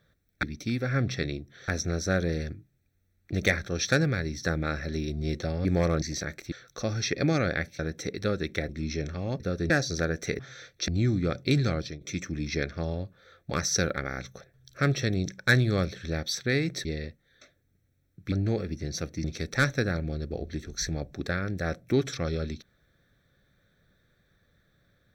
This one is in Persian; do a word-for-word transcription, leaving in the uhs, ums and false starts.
و همچنین از نظر نگه داشتن مریض در مرحله ندان بیماران دیزیز اکتیو، کاهش ام آر آی اکتیو تعداد گد لیژن ها، تعداد از نظر تعداد نیو یا اینلارجینگ تی تو لیژن ها مؤثر عمل کنه. همچنین انیوال ریلپس ریت یه نو اوییدنس اف دیدین که تحت درمان با اوبلیتوکسیماب بودن در دو ترایالی